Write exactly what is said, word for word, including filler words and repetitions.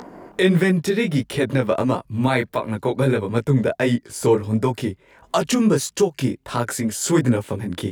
ꯏꯟꯚꯦꯟꯇꯔꯤꯒꯤ ꯈꯦꯠꯅꯕ ꯑꯃ ꯃꯥꯏ ꯄꯥꯛꯅ ꯀꯣꯛꯍꯜꯂꯕ ꯃꯇꯨꯡꯗ ꯑꯩ ꯁꯣꯔ ꯍꯣꯟꯗꯣꯛꯈꯤ꯫ ꯑꯆꯨꯝꯕ ꯁ꯭ꯇꯣꯛꯀꯤ ꯊꯥꯛꯁꯤꯡ ꯁꯣꯏꯗꯅ ꯐꯪꯍꯟꯈꯤ꯫